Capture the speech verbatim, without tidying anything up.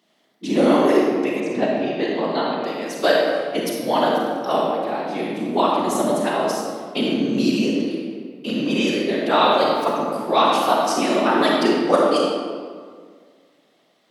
Do you know what my biggest pet peeve is? Well, not my biggest, but it's one of them. Oh my god, you, you walk into someone's house and immediately, immediately their dog like fucking crotch fucks you. I'm like, dude, what are we?